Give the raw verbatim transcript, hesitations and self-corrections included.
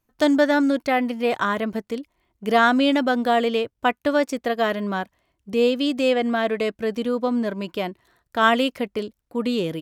പത്തൊൻപതാം നൂറ്റാണ്ടിന്റെ ആരംഭത്തിൽ ഗ്രാമീണ ബംഗാളിലെ പട്ടുവ ചിത്രകാരന്മാർ ദേവീദേവന്മാരുടെ പ്രതിരൂപം നിർമ്മിക്കാൻ കാളീഘട്ടിൽ കുടിയേറി.